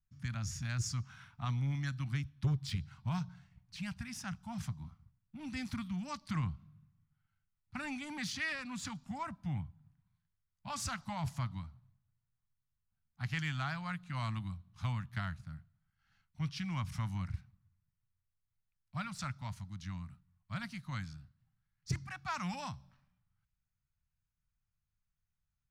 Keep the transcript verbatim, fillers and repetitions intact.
ter acesso à múmia do rei Tut. Ó, tinha três sarcófagos, um dentro do outro, para ninguém mexer no seu corpo. Ó o sarcófago. Aquele lá é o arqueólogo Howard Carter. Continua, por favor. Olha o sarcófago de ouro. Olha que coisa. Se preparou.